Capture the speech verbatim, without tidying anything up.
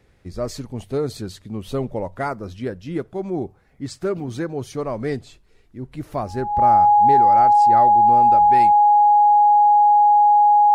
As circunstâncias que nos são colocadas dia a dia, como estamos emocionalmente e o que fazer para melhorar se algo não anda bem.